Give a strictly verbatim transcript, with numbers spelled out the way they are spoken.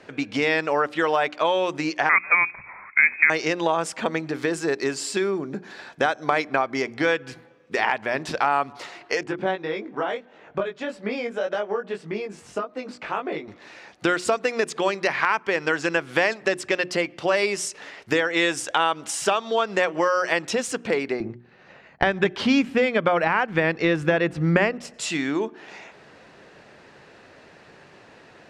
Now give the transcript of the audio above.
begin, or if you're like, oh, the my in-laws coming to visit is soon, that might not be a good Advent, um, it, depending, right? But it just means, that, that word just means something's coming. There's something that's going to happen. There's an event that's going to take place. There is um, someone that we're anticipating. And the key thing about Advent is that it's meant to